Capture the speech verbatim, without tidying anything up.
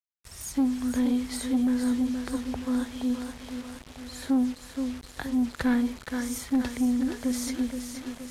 Singlei suimilam tukma hi sung an kai sinhlim a si.